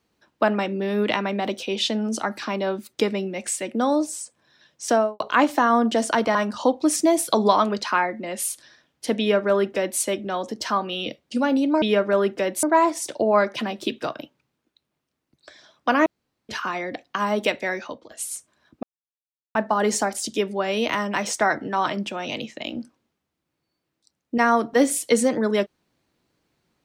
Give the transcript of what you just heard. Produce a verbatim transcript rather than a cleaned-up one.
when my mood and my medications are kind of giving mixed signals. So I found just identifying hopelessness along with tiredness to be a really good signal to tell me, do I need more be a really good rest or can I keep going? When I'm tired, I get very hopeless. My body starts to give way and I start not enjoying anything. Now, this isn't really a